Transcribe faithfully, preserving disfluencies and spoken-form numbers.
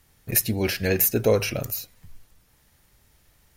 ist die wohl schnellste Deutschlands.